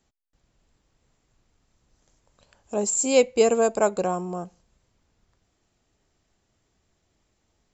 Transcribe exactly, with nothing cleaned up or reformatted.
россия первая программа